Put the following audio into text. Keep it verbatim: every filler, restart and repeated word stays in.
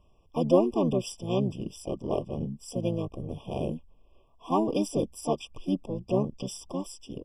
I don't understand you, said Levin, sitting up in the hay. How is it such people don't disgust you?